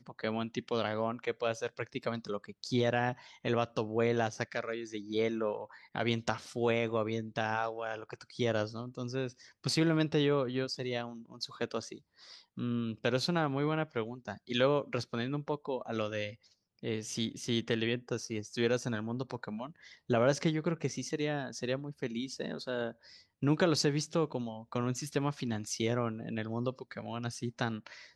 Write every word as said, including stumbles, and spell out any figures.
Pokémon tipo dragón que puede hacer prácticamente lo que quiera. El vato vuela, saca rayos de hielo, avienta fuego, avienta agua, lo que tú quieras, ¿no? Entonces, posiblemente yo, yo sería un, un sujeto así. Mm, pero es una muy buena pregunta. Y luego, respondiendo un poco a lo de eh, si, si te levientas, si estuvieras en el mundo Pokémon, la verdad es que yo creo que sí sería, sería muy feliz, ¿eh? O sea, nunca los he visto como con un sistema financiero en, en el mundo Pokémon así tan,